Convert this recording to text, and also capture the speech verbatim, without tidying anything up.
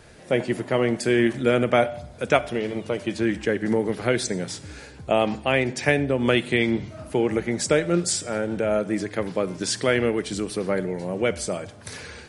Thank you for coming to learn about Adaptamine, and thank you to J P Morgan for hosting us. Um, I intend on making forward-looking statements, and uh, these are covered by the disclaimer, which is also available on our website.